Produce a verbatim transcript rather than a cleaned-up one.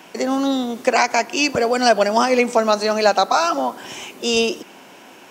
Tiene un crack aquí, pero bueno, le ponemos ahí la información y la tapamos. Y